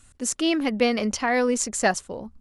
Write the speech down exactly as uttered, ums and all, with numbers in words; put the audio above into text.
The scheme had been entirely successful.